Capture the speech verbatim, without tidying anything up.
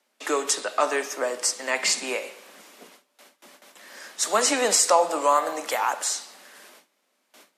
go to the other threads in X D A. So once you've installed the ROM and the gaps,